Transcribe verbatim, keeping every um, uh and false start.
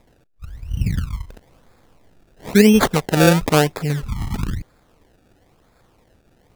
Фильмы с Маколеем Калкиным.